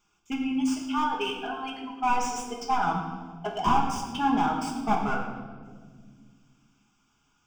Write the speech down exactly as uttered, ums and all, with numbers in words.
The municipality only comprises the town of Oudtshoorn proper.